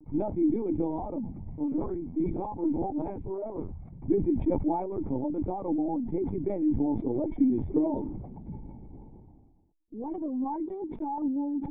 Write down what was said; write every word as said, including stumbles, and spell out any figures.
Nothing new until autumn. Well, hurry, these offers won't last forever. Visit Jeff Weiler, Columbus Auto Mall, and take advantage while selection is strong. One of the largest Star Wars